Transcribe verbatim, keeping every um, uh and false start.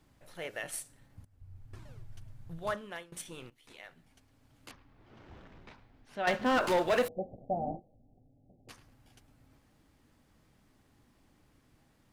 play this. one nineteen p m So I thought, well, what if this fall?